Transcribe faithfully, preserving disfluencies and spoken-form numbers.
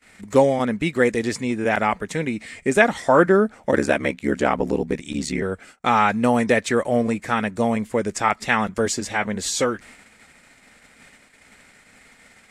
go on and be great. They just needed that opportunity. Is that harder, or does that make your job a little bit easier, uh, knowing that you're only kind of going for the top talent versus having to search